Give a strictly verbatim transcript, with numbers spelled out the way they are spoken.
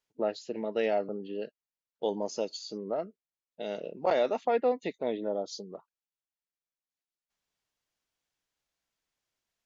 ulaştırmada yardımcı olması açısından e, bayağı da faydalı teknolojiler aslında.